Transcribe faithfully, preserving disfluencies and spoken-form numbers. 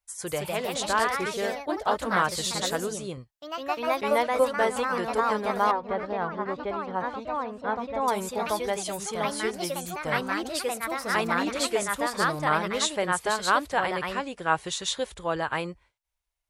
zu der hellen Stahlküche und automatischen Jalousien. Une alcôve basique de tokonoma encadrée à rouleau calligraphique, invitant à une contemplation silencieuse des visiteurs. Ein niedriges Tokonoma-Mischfenster rahmte eine kalligraphische Schriftrolle ein,